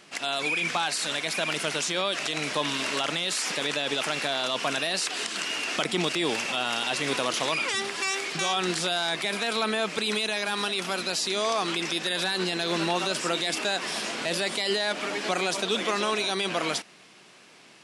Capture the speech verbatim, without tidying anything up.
Uh, obrint pas en aquesta manifestació, gent com l'Ernest, que ve de Vilafranca del Penedès. Per quin motiu uh, has vingut a Barcelona? Doncs uh, aquesta és la meva primera gran manifestació. Amb vint-i-tres anys hi ha hagut moltes, però aquesta és aquella per l'Estatut, però no únicament per l'Estatut.